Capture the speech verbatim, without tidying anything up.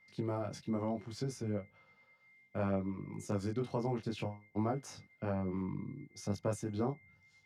Ce qui m'a, ce qui m'a vraiment poussé, c'est... Euh, ça faisait deux trois ans que j'étais sur Malte. Euh, ça se passait bien.